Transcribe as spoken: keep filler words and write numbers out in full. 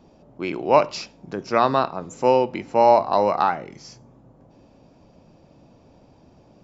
We watch the drama unfold before our eyes.